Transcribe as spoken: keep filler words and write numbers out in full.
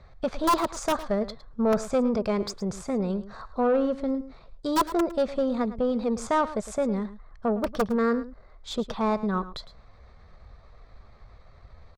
If he had suffered, more sinned against than sinning, or even, even if he had been himself a sinner, a wicked man, she cared not.